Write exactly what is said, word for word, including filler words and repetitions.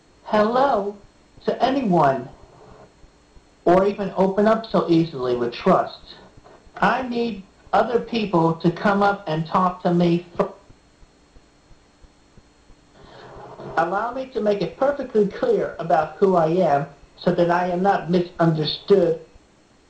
hello to anyone, or even open up so easily with trust. I need other people to come up and talk to me. Allow me to make it perfectly clear about who I am so that I am not misunderstood